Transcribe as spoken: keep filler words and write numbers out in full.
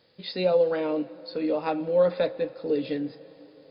each sail around so you'll have more effective collisions